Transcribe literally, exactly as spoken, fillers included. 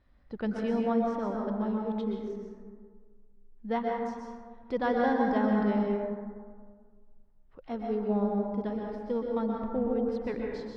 to conceal myself and my riches. That did I learn down there. For every one did I still find poor in spirit,